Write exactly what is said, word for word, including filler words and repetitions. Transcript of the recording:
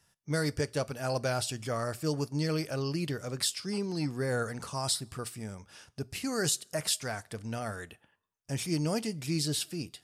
Mary picked up an alabaster jar filled with nearly a liter of extremely rare and costly perfume, the purest extract of nard, and she anointed Jesus' feet,